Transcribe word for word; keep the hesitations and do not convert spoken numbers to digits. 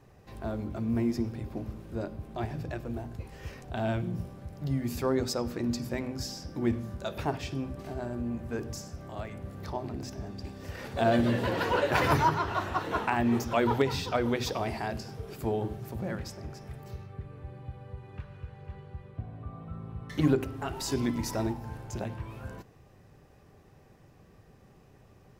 Um, amazing people that I have ever met. Um, you throw yourself into things with a passion um, that I can't understand. Um, and I wish, I wish I had for, for various things. You look absolutely stunning today.